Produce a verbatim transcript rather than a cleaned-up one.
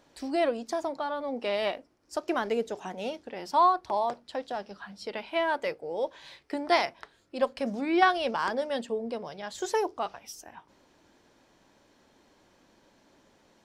두 개로 이 차선 깔아놓은 게 섞이면 안 되겠죠, 관이. 그래서 더 철저하게 관시를 해야 되고. 근데 이렇게 물량이 많으면 좋은 게 뭐냐? 수세 효과가 있어요.